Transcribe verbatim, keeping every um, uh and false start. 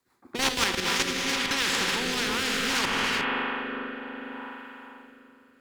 Boy,